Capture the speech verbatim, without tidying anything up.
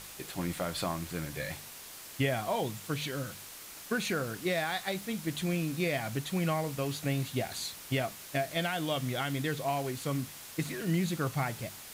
get twenty-five songs in a day. Yeah. Oh, for sure. For sure. Yeah. I, I think between, yeah, between all of those things. Yes. Yep. Uh, and I love music. I mean, there's always some, it's either music or podcast.